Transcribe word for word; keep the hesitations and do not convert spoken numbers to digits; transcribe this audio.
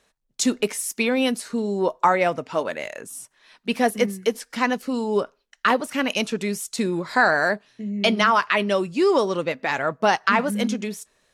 to experience who Ariel the poet is, because it's mm. it's kind of who I was kind of introduced to her, mm. and now I know you a little bit better, but mm-hmm. I was introduced